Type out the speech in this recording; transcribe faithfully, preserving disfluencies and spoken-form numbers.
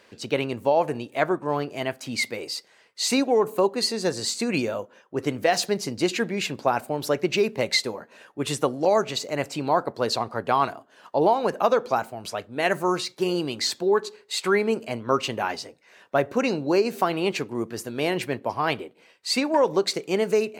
to getting involved in the ever-growing N F T space. SeaWorld focuses as a studio with investments in distribution platforms like the JPEG Store, which is the largest N F T marketplace on Cardano, along with other platforms like metaverse, gaming, sports, streaming, and merchandising. By putting Wave Financial Group as the management behind it, SeaWorld looks to innovate